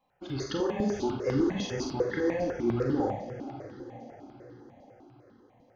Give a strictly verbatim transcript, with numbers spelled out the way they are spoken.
Historians would enrich this portrayal even more.